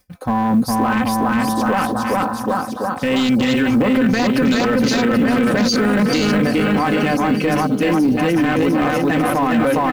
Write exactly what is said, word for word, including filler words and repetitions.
Com slash slash slash slash slash. Hey, engagers, welcome back to another episode of Professor Game Podcast. Podcast. Today we have having fun, fun.